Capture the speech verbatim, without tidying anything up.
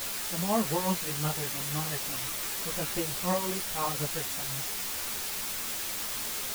the more worldly mother than Monica would have been wholly proud of her son.